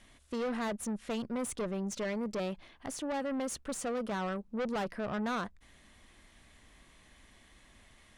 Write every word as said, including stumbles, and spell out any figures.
Theo had some faint misgivings during the day as to whether Miss Priscilla Gower would like her or not.